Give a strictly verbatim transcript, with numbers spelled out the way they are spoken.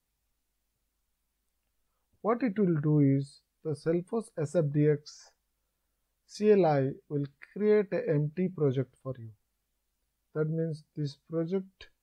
What it will do is the Cellforce S F D X C L I will create an empty project for you. That means this project